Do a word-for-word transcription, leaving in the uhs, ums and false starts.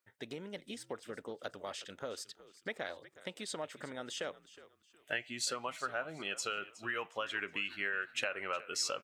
the gaming and esports vertical at the Washington Post. Mikhail, thank you so much for coming on the show. Thank you so much for having me. It's a real pleasure to be here chatting about this subject.